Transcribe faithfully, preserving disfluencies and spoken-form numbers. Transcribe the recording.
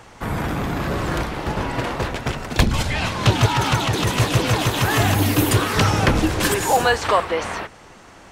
We've almost got this.